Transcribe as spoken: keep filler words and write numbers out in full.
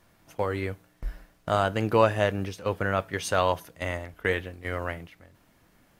for you. Uh, then go ahead and just open it up yourself and create a new arrangement.